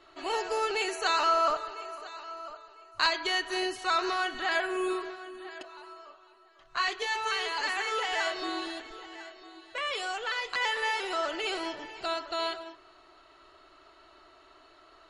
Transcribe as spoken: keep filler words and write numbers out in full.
Gungun ní sọ o, ajé tí ń sọmọ dẹrú, ajé tí ń sẹ́rú lẹ́nu, bẹ́ẹ̀ yóò lájẹ́ lẹ́yìn òní nǹkan kan.